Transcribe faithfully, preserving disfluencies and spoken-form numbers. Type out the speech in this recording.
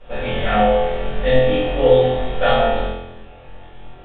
that we have an equal balance